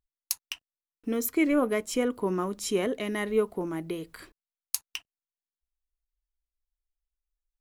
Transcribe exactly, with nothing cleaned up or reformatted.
Nus kiriwo gi achiel kuom auchiel en ariyo kuom adek.